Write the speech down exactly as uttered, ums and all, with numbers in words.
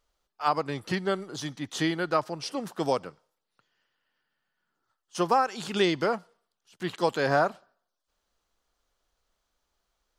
aber den Kindern sind die Zähne davon stumpf geworden. So wahr ich lebe, spricht Gott der Herr,